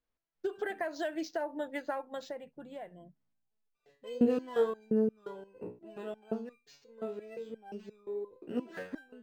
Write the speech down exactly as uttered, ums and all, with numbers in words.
Tu por acaso já viste alguma vez alguma série coreana? Ainda não, ainda não. O meu namorado é que costuma ver, mas eu nunca,